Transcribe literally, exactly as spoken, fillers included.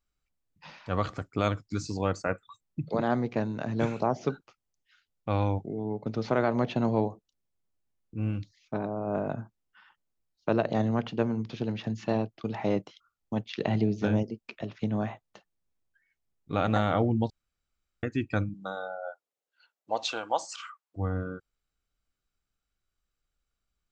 يا بختك، لا انا كنت لسه صغير ساعتها. وانا عمي كان اهلاوي متعصب، اه. وكنت بتفرج على الماتش انا وهو. امم. ف... فلا يعني الماتش ده من الماتشات اللي مش هنساها طول حياتي، ماتش الاهلي أيوة. والزمالك ألفين وواحد. لا انا اول ماتش في حياتي كان آه، ماتش مصر و...